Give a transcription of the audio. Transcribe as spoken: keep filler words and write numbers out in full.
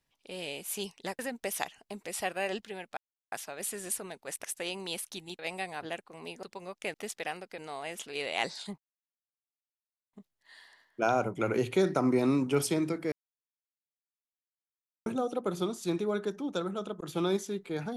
Eh, sí, la cosa es empezar, empezar a dar el primer pa- paso. A veces eso me cuesta. Estoy en mi esquinita, vengan a hablar conmigo. Supongo que te esperando que no es lo ideal. Claro, claro. Y es que también yo siento que tal vez la otra persona se siente igual que tú. Tal vez la otra persona dice que, "Ay,